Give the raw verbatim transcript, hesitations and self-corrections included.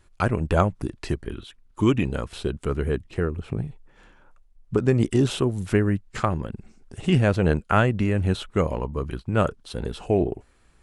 "I don't doubt the tip is good enough," said Featherhead carelessly. "But then he is so very common. He hasn't an idea in his skull above his nuts and his hole."